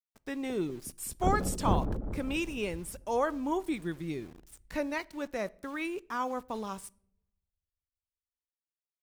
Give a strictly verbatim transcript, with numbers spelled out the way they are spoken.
the news, sports talk, comedians, or movie reviews. Connect with that three-hour philosophy.